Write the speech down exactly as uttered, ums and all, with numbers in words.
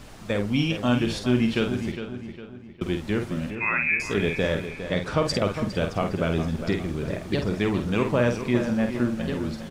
that we understood each other a bit different. Say that that, that Cub Scout troop that I talked about is indicative of that, because there was middle class kids in that troop, and there was